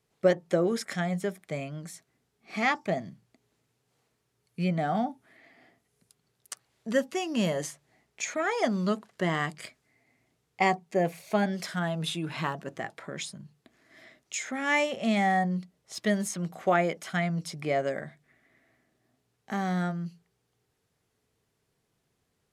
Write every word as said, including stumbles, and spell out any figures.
But those kinds of things happen, you know? The thing is, try and look back at the fun times you had with that person. Try and spend some quiet time together. Um,